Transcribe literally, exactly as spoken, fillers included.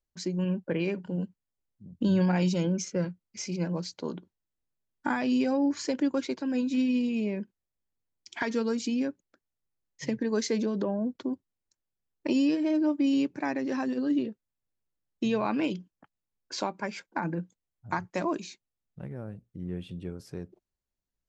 conseguir um emprego em uma agência, esses negócios todos. Aí eu sempre gostei também de radiologia, sempre gostei de odonto, e resolvi ir para a área de radiologia. E eu amei, sou apaixonada, Ah, até hoje. legal. E hoje em dia você